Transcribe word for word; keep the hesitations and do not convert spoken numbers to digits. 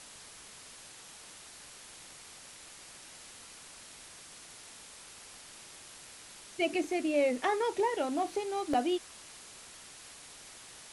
Sé qué serie es. Ah, no, claro, no sé, no la vi.